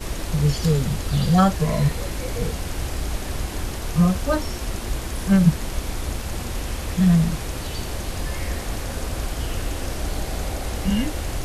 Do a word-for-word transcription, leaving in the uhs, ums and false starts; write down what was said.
嬉しいかなとは思って、まあ、少し、うん、うん。うん